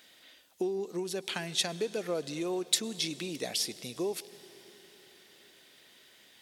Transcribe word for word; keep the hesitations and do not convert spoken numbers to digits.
او روز پنجشنبه به رادیو تو جی بی در سیدنی گفت